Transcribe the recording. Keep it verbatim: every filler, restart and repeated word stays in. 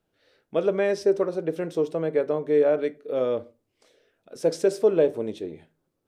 मतलब मैं इससे थोड़ा सा डिफरेंट सोचता हूँ, मैं कहता हूँ कि यार एक सक्सेसफुल लाइफ होनी चाहिए।